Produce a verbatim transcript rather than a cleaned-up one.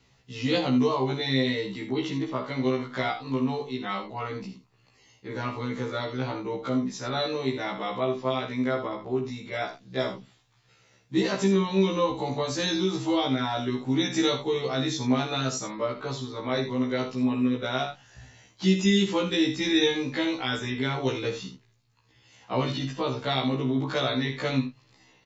je hando a wani jiboci ndi fakan gora ka ngono ina gorandi irgan fo ka zabil hando kan bisalano ina babal fa dinga babodi ga dav bi atino ngono kon conseil douze fois na le courrier tira koyo ali sumana samba kasu zamai gon ga tumonno da kiti fonde tiriyan kan azaiga wallafi awal kiti fa zaka amadu bubukara ne kan